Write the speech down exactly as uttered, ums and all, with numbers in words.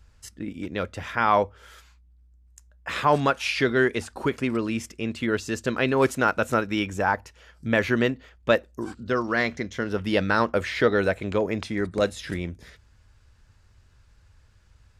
you know, to how how much sugar is quickly released into your system. I know it's not, that's not the exact measurement, but they're ranked in terms of the amount of sugar that can go into your bloodstream.